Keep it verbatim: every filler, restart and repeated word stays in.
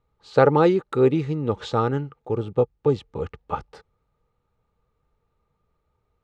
سرمایہ کٲری ہٕنٛدۍ نۄقصانن کوٚرُس بہٕ پٔزۍ پٲٹھۍ پتھ۔